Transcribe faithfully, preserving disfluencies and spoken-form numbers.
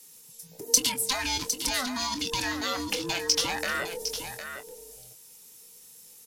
To get started, download the Internet Connect app.